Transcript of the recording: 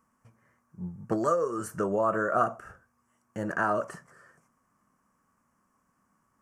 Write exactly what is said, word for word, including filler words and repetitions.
blows the water up and out